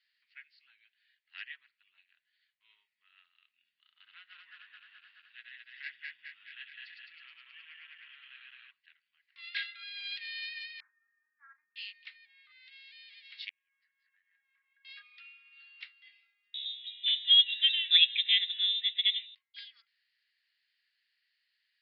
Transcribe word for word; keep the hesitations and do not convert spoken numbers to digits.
friends లాగా, భార్యాభర్తల్లాగా,